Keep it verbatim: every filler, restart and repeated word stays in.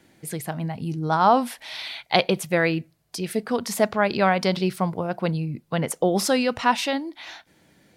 It's like something that you love. It's very difficult to separate your identity from work when you when it's also your passion.